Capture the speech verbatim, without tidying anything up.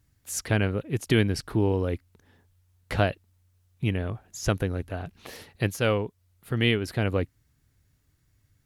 it's kind of, it's doing this cool like cut, you know, something like that. And so for me, it was kind of like